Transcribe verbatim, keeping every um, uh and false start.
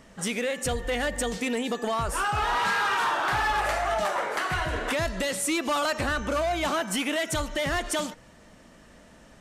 जिगरे चलते हैं, चलती नहीं बकवास। क्या देसी बालक हैं ब्रो, यहाँ जिगरे चलते हैं, चल